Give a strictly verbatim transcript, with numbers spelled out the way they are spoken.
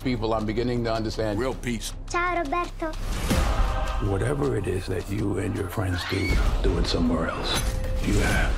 People, I'm beginning to understand real peace. Ciao, Roberto. Whatever it is that you and your friends do, do it somewhere else. You have